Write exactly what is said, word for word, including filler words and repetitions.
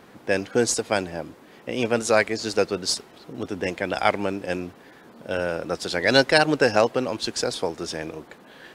ten gunste van hem. En een van de zaken is dus dat we dus moeten denken aan de armen en uh, dat soort zaken. En elkaar moeten helpen om succesvol te zijn ook.